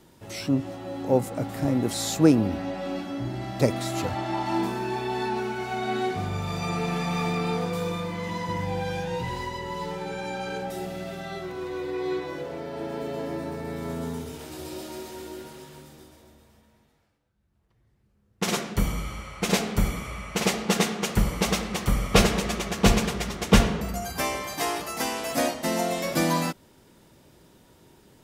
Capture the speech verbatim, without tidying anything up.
Of a kind of swing texture.